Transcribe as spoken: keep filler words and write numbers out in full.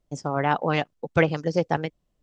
eso ahora, o, o, por ejemplo, se está metiendo